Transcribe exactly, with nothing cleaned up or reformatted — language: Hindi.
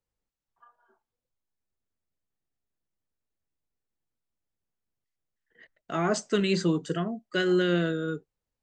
आज तो नहीं सोच रहा हूँ, कल